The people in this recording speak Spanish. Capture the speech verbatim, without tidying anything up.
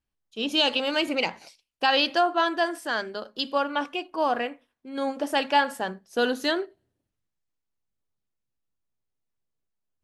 Sí, sí, aquí mismo dice, mira, caballitos van danzando y por más que corren, nunca se alcanzan. ¿Solución?